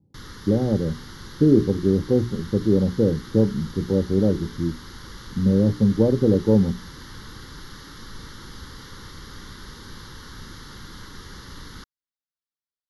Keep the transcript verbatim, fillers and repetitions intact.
Claro, sí, porque después, ya te digo, no sé, yo te puedo asegurar que si me das un cuarto, lo como.